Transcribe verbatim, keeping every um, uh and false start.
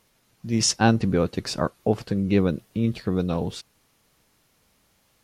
These antibiotics are often given intravenously.